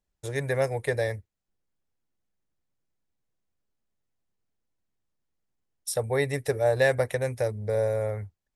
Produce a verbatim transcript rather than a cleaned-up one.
تشغيل دماغ وكده يعني. سابواي دي بتبقى لعبة كده انت ب...